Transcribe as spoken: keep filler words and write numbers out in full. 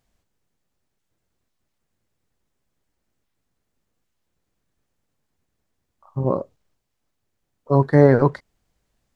Ờ, ok ok